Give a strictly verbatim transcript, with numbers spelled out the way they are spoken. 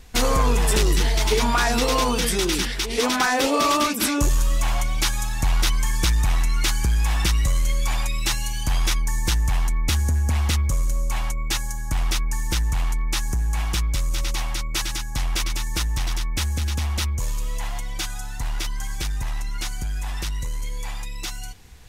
Hoodoo, in my hoodoo, in my hoodoo.